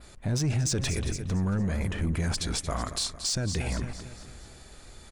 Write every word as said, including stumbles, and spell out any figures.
As he hesitated, the mermaid, who guessed his thoughts, said to him,